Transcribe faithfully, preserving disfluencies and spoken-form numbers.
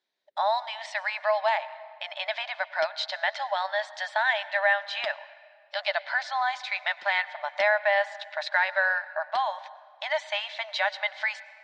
All new Cerebral Way, an innovative approach to mental wellness designed around you. You'll get a personalized treatment plan from a therapist, prescriber, or both in a safe and judgment-free